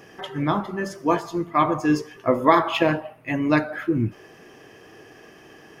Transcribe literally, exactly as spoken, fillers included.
to the mountainous western provinces of Racha and Lachoum.